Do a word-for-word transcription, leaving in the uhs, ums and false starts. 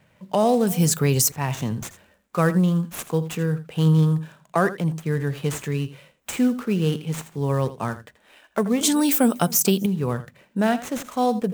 all of his greatest passions, gardening, sculpture, painting, art and theater history, to create his floral art. Originally from upstate New York, Max has called the